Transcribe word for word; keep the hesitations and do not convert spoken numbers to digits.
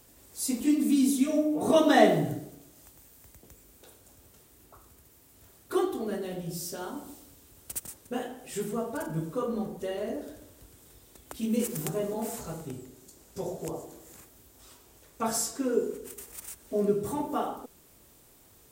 C'est une vision romaine. Quand on analyse ça, ben, je ne vois pas de commentaire qui m'ait vraiment frappé. Pourquoi? Parce qu'on ne prend pas